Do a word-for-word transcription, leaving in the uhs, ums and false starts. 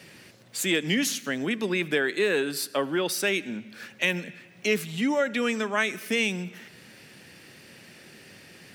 See, at New Spring, we believe there is a real Satan. And if you are doing the right thing,